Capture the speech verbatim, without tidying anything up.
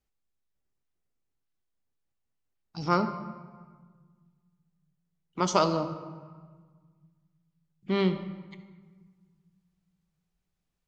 اها. ما شاء الله. امم.